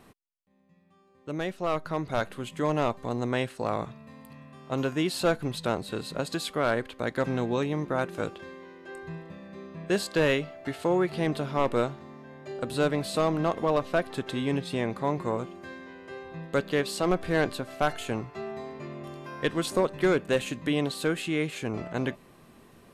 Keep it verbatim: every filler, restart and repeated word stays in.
The Mayflower Compact was drawn up on the Mayflower, under these circumstances as described by Governor William Bradford. This day, before we came to harbour, observing some not well affected to unity and concord, but gave some appearance of faction, it was thought good there should be an association and a